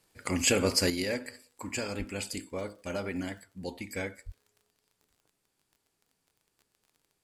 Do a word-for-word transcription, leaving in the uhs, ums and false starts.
Kontserbatzaileak, kutsagarri plastikoak, parabenak, botikak...